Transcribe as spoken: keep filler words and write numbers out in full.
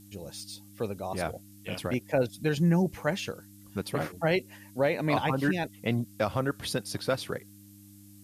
evangelists for the gospel. Yeah, that's right. Because there's no pressure. That's right. Right. Right. I mean, I can't. And a hundred percent success rate.